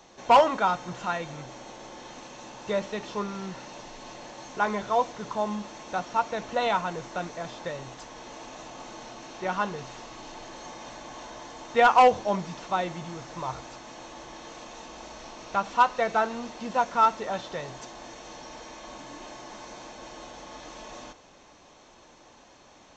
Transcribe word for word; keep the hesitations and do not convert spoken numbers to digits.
Baumgarten zeigen. Der ist jetzt schon lange rausgekommen. Das hat der Player Hannes dann erstellt. Der Hannes. Der auch Omsi zwei Videos macht. Das hat er dann dieser Karte erstellt.